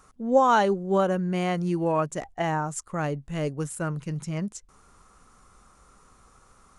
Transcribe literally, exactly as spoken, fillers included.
"Why, what a man you are to ask!" cried Peg with some contempt.